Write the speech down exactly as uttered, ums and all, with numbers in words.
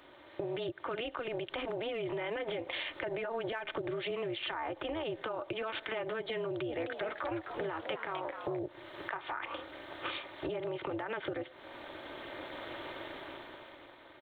bi, koliko li bi tek bio iznenađen kad bi ovu đačku družinu iz Čajetine, i to još predvođenu direktorkom, zatekao u kafani. Jer mi smo danas u